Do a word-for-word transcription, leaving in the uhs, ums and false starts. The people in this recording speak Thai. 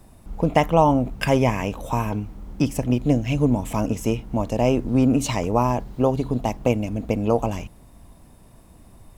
คุณแต๊กลองขยายความอีกสักนิดหนึ่งให้คุณหมอฟังอีกสิหมอจะได้วินิจฉัยว่าโรคที่คุณแต๊กเป็นเนี่ยมันเป็นโรคอะไร